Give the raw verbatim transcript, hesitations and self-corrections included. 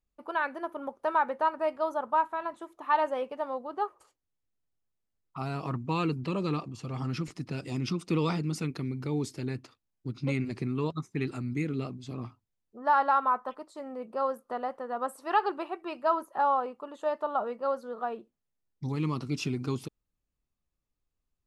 يكون عندنا في المجتمع بتاعنا ده يتجوز أربعة فعلا؟ شفت حالة زي كده موجودة؟ على أربعة للدرجة لا بصراحة. أنا شفت تا... يعني شفت لو واحد مثلا كان متجوز ثلاثة واتنين، لكن اللي هو قفل الأمبير لا بصراحة. لا لا، ما اعتقدش ان يتجوز ثلاثة ده، بس في راجل بيحب يتجوز اه كل شوية يطلق ويتجوز ويغير. هو إيه اللي ما أعتقدش اللي اتجوز؟